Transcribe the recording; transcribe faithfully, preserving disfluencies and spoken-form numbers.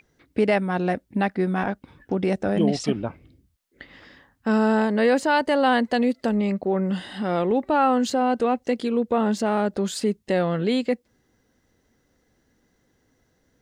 pidemmälle näkymää budjetoinnissa? Joo, kyllä. No jos ajatellaan, että nyt on niin kuin lupa on saatu, apteekin lupa on saatu, sitten on liike